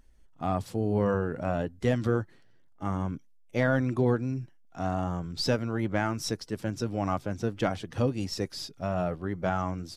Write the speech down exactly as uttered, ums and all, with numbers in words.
uh, for uh, Denver. Um, Aaron Gordon, um, seven rebounds, six defensive, one offensive. Josh Okogie, six uh, rebounds,